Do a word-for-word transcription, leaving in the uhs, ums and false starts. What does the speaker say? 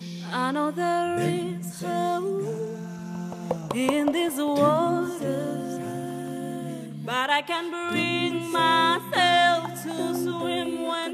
I know there is hope in this water, but I can't bring myself to swim when